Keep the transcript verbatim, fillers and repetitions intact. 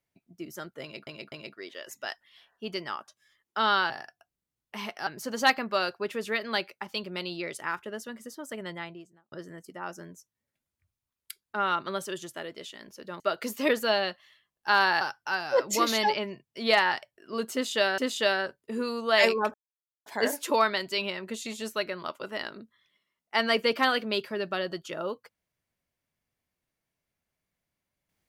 do something egregious, but he did not. Uh, um, so the second book, which was written like I think many years after this one, because this one was like in the nineties and that was in the two thousands. Um, unless it was just that edition, so don't. But because there's a uh, a Letitia? woman in yeah, Letitia, Letitia, who like is tormenting him because she's just like in love with him, and like they kind of like make her the butt of the joke.